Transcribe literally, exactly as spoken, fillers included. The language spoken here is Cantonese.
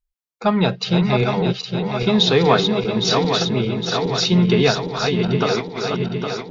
今日天氣好，天水圍仍然有出面成千幾人排緊隊